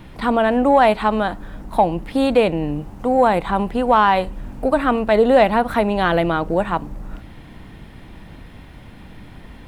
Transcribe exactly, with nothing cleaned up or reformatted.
ทำอันนั้นด้วยทำของพี่เด่นด้วยทำพี่วายกูก็ทำไปเรื่อยๆถ้าใครมีงานอะไรมากูก็ทำ